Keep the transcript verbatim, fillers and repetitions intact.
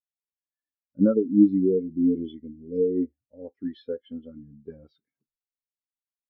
Another easy way to do it is you can lay all three sections on your desk